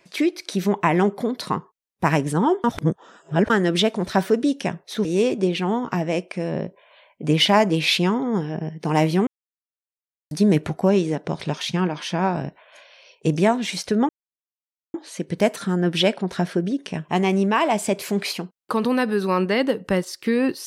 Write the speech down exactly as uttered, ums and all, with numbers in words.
qui vont à l'encontre. Par exemple, un objet contraphobique. Vous voyez des gens avec euh, des chats, des chiens euh, dans l'avion. On se dit, mais pourquoi ils apportent leurs chiens, leurs chats euh... Eh bien, justement, c'est peut-être un objet contraphobique. Un animal a cette fonction. Quand on a besoin d'aide, parce que